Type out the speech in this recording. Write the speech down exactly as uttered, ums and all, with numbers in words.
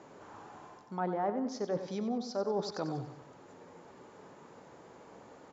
малявин серафиму саровскому